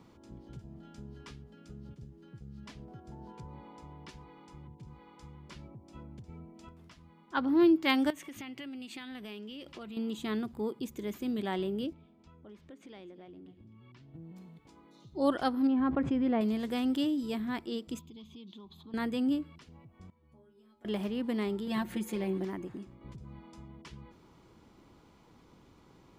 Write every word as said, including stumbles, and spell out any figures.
अब हम इन ट्रायंगल्स के सेंटर में निशान लगाएंगे और इन निशानों को इस तरह से मिला लेंगे और इस पर सिलाई लगा लेंगे। और अब हम यहाँ पर सीधी लाइनें लगाएंगे। यहाँ एक इस तरह से ड्रॉप्स बना देंगे और यहाँ पर लहरियाँ बनाएंगे, यहाँ फिर से लाइन बना देंगे।